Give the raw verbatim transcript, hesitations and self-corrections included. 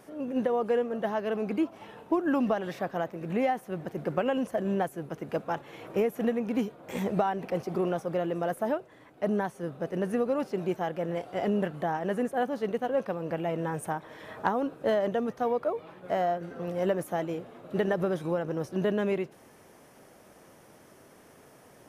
እንደ ወገንም እንደ ሀገርም እንግዲህ ሁሉም ባለድርሻ አካላት እንግዲህ ሊያስብበት ይገባል ልናስብበት ይገባል ይሄ ስንል እንግዲህ በአንድ ቀን ችግሩን እናስወግዳለን ማለት ሳይሆን እናስብበት እነዚህ ወገኖች እንዴት አድርገን እንርዳ እነዚህ ህጻናቶች እንዴት አድርገን ከመንገድ ላይ እናንሳ አሁን እንደምታወቀው ለምሳሌ እንደነበበሽ ጎበና ብንወስድ እንደነሜሪት